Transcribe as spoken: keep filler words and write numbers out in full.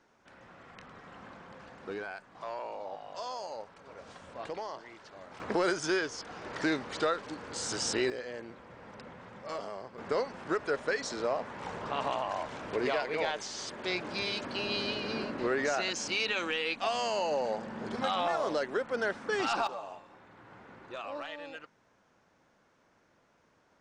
Look at that. Oh, oh. What a fucking Come on. retard. What is this? Dude, start to see it and uh, don't rip their faces off. Oh. What do you Yo, got we going? got spaghetti. What do you got? Cecita rig. Oh. Look at oh. Melon, like ripping their faces oh. off. Yo, oh. right into the